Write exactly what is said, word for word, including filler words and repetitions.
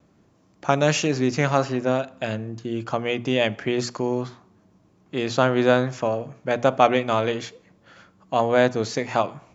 partnerships between hospital and the community and preschool is one reason for better public knowledge on where to seek help